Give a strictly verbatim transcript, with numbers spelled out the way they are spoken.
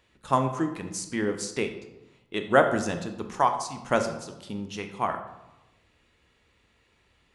Kongkruken's Spear of State. It represented the proxy presence of King Gekar.